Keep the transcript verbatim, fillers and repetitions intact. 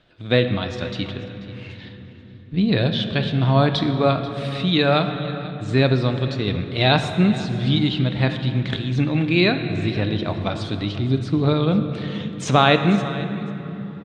Weltmeistertitel. Wir sprechen heute über vier sehr besondere Themen. Erstens, wie ich mit heftigen Krisen umgehe. Sicherlich auch was für dich, liebe Zuhörerin. Zweitens,